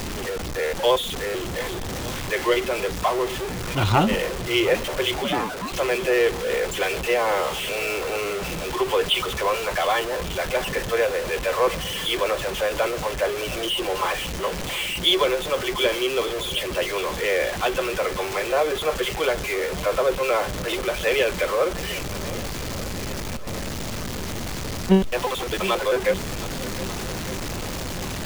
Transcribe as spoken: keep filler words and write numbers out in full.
este, Oz, el, el The Great and the Powerful. Ajá. Eh, y esta película justamente eh, plantea un, un, un grupo de chicos que van a una cabaña, la clásica historia de, de terror, y bueno, se enfrentan contra el mismísimo mal, ¿no? Y bueno, es una película de mil novecientos ochenta y uno, eh, altamente recomendable. Es una película que trataba de ser una película seria de terror.